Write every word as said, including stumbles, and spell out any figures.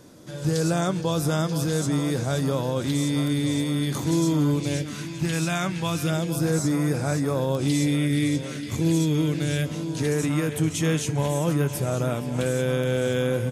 دلم بازم ز بی حیایی خونه، دلم بازم ز بی حیایی خونه، گریه تو چشمای ترمه